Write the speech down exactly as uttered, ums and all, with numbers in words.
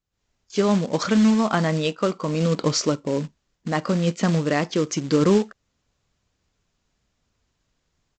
Telo mu ochrnulo a na niekoľko minút oslepol. Nakoniec sa mu vrátil cit do rúk